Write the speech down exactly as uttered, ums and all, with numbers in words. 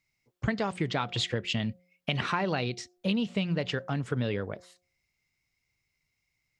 Print off your job description and highlight anything that you're unfamiliar with.